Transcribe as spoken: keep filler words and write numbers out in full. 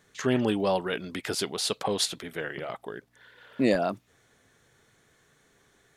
extremely well written because it was supposed to be very awkward. Yeah.